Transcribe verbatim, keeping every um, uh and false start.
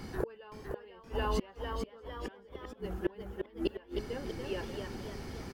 Escuela otra vez, la otra, la otra, la otra,